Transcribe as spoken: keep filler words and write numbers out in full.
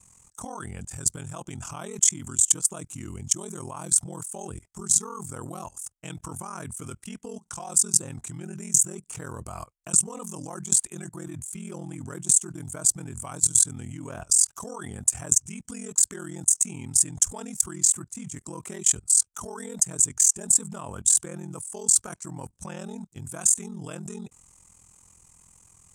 Corient has been helping high achievers just like you enjoy their lives more fully, preserve their wealth, and provide for the people, causes, and communities they care about. As one of the largest integrated fee-only registered investment advisors in the U S, Corient has deeply experienced teams in twenty-three strategic locations. Corient has extensive knowledge spanning the full spectrum of planning, investing, lending,